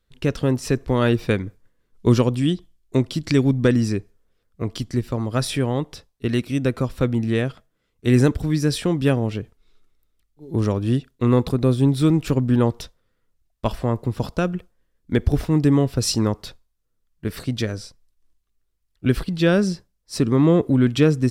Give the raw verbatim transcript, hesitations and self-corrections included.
quatre-vingt-dix-sept point un F M. Aujourd'hui, on quitte les routes balisées. On quitte les formes rassurantes et les grilles d'accords familières et les improvisations bien rangées. Aujourd'hui, on entre dans une zone turbulente, parfois inconfortable, mais profondément fascinante. Le free jazz. Le free jazz, c'est le moment où le jazz